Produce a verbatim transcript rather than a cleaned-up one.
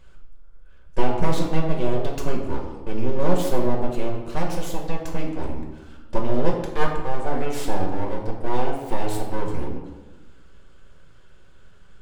They presently began to twinkle, and he noticed they all became conscious of their twinkling. Then he looked up over his shoulder at the bright face above him.